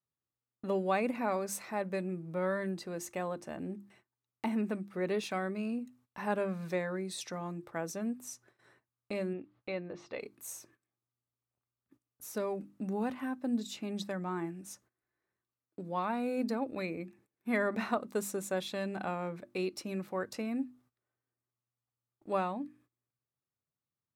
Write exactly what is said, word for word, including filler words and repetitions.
The White House had been burned to a skeleton, and the British Army had a very strong presence in in the States. So what happened to change their minds? Why don't we hear about the secession of eighteen fourteen? Well,